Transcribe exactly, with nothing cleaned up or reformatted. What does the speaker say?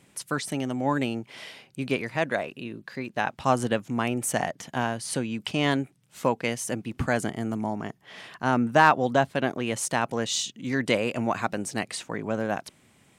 It's first thing in the morning, you get your head right. You create that positive mindset uh, so you can focus and be present in the moment. Um, that will definitely establish your day and what happens next for you, whether that's